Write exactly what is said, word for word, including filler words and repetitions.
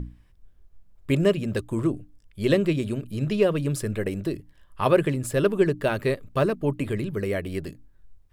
பின்னர் இந்தக் குழு இலங்கையையும் இந்தியாவையும் சென்றடைந்து அவர்களின் செலவுகளுக்காக பல போட்டிகளில் விளையாடியது.